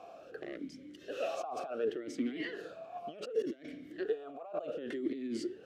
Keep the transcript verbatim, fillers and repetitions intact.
Sounds kind of interesting, right? You take the deck, and what I'd like you to do is